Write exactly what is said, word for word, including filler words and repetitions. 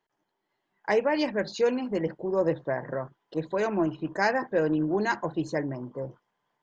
Hay varias versiones del escudo de ferro, que fueron modificadas pero ninguna oficialmente.